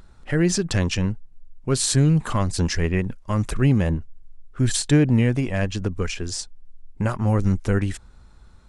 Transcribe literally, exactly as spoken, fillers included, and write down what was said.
Harry's attention was soon concentrated on three men who stood near the edge of the bushes, not more than thirty feet.